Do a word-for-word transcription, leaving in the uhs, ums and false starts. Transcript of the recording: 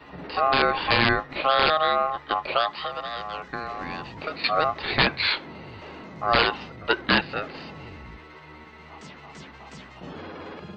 Therefore, planning the proximity in your areas puts you in touch with the essence